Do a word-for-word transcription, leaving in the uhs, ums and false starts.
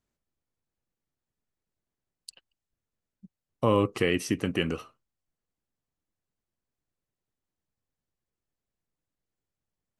Ok, sí te entiendo.